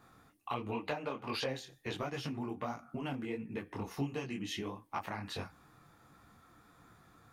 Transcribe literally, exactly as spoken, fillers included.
Al voltant del procés es va desenvolupar un ambient de profunda divisió a França.